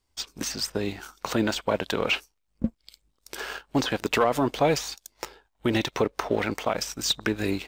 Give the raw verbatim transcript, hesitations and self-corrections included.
This is the cleanest way to do it. Once we have the driver in place, we need to put a port in place. This would be the